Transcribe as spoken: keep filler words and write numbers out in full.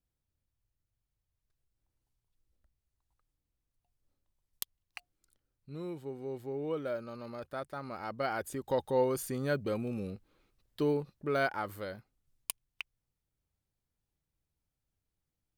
Nu vovovowo le nɔnɔmetata me abe ati kɔkɔwo si nye gbemumu, to kple ave.